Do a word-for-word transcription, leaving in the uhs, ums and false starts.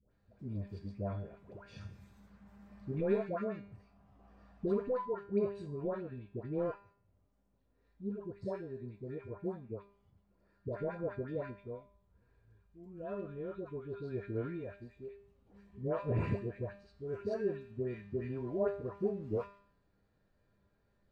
y necesitamos el apoyo. Inmediatamente, me buscó por pies en mi lugar del interior, y uno que sale del interior profundo, y acá no peleamos con un lado ni otro porque soy de Florida, así que no, pero sale del, del, del lugar profundo,